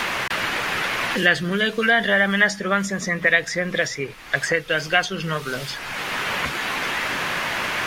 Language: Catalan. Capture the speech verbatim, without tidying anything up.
Les molècules rarament es troben sense interacció entre si, excepte els gasos nobles.